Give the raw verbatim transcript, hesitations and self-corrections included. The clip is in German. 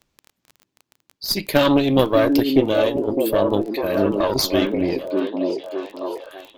Sie kamen immer weiter hinein und fanden keinen Ausweg mehr.